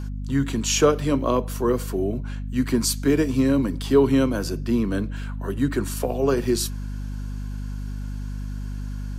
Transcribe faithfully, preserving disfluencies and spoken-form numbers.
You can shut him up for a fool. You can spit at him and kill him as a demon, or you can fall at his